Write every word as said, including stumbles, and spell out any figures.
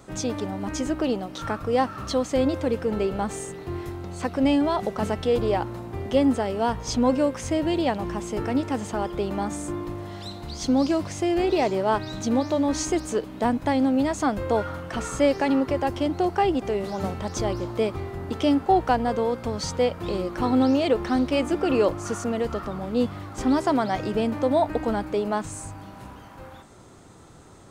地域のまちづくりの企画や調整に取り組んでいます。昨年は岡崎エリア、現在は下京区西部エリアの活性化に携わっています。下京区西部エリアでは地元の施設・団体の皆さんと活性化に向けた検討会議というものを立ち上げて、意見交換などを通して、えー、顔の見える関係づくりを進めるとともに、さまざまなイベントも行っています。